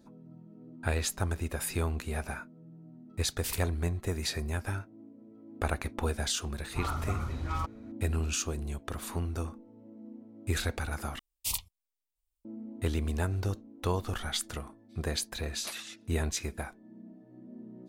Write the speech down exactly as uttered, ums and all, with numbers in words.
a esta meditación guiada, especialmente diseñada para que puedas sumergirte en un sueño profundo y reparador, eliminando todo rastro de estrés y ansiedad,